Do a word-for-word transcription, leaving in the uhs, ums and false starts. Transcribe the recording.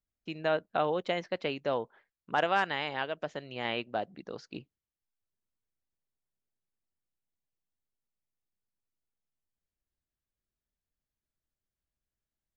चिंदा हो चाहे इसका चहीता हो, मरवाना है अगर पसंद नहीं आया एक बात भी तो उसकी।